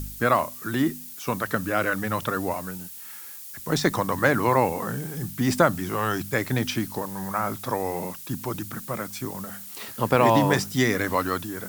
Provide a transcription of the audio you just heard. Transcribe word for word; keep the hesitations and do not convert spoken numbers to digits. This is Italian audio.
però lì sono da cambiare almeno tre uomini. E poi secondo me loro in pista hanno bisogno di tecnici con un altro tipo di preparazione, no, però... e di mestiere, voglio dire.